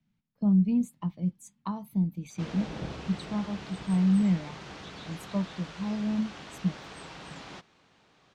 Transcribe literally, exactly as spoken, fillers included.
Convinced of its authenticity, he traveled to Palmyra and spoke to Hyrum Smith.